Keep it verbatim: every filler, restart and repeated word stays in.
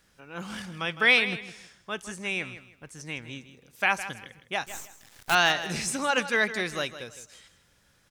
I don't know. My brain. What's his name? What's his name? He Fassbender. Yes. Uh, there's a lot of directors like this.